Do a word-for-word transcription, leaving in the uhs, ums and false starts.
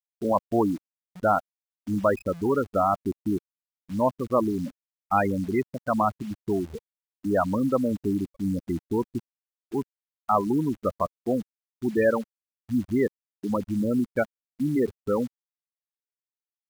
com apoio das embaixadoras da A P P, nossas alunas, a Andressa Camacho de Souza e Amanda Monteiro Cunha Peixoto, os alunos da FASCOM puderam viver uma dinâmica imersão